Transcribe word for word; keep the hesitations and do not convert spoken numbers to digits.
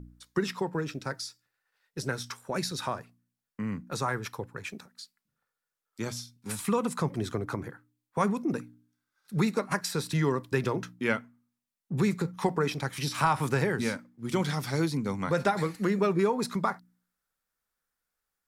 British corporation tax is now twice as high mm. as Irish corporation tax. Yes. Yeah. Flood of companies going to come here. Why wouldn't they? We've got access to Europe. They don't. Yeah. We've got corporation tax, which is half of theirs. Yeah. We don't have housing though, Mac. But that will, we, well, we always come back.